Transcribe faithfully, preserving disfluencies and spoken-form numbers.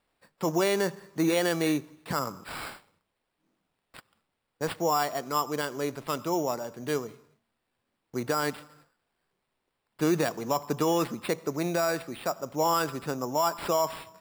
for when the enemy comes. That's why at night we don't leave the front door wide open, do we? We don't do that. We lock the doors, we check the windows, we shut the blinds, we turn the lights off,